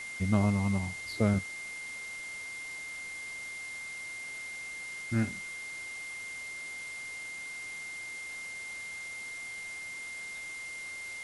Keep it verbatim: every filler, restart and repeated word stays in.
No, no, no. Sì. Mm.